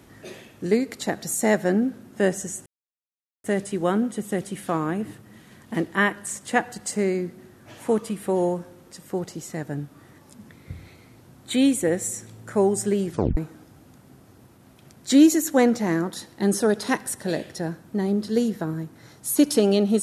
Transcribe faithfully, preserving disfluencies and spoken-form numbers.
Luke chapter seven, verses thirty-one to thirty-five, and Acts chapter two, forty-four to forty-seven. Jesus calls Levi. Jesus went out and saw a tax collector named Levi sitting in his